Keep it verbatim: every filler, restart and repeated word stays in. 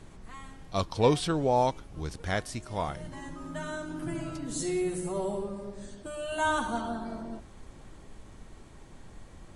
A Closer Walk with Patsy Cline. And I'm crazy for love.